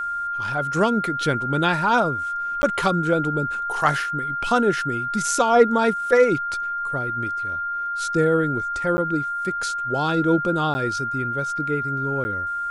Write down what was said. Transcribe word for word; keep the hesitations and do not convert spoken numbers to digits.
I have drunk, gentlemen, I have. But come, gentlemen, crush me, punish me, decide my fate, cried Mitya, staring with terribly fixed, wide-open eyes at the investigating lawyer.